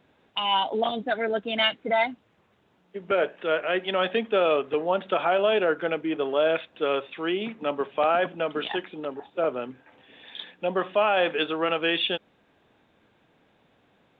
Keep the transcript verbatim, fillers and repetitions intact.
uh, loans that we're looking at today? You bet. Uh, I, you know, I think the the ones to highlight are going to be the last uh, three: number five, number yeah. six, and number seven. Number five is a renovation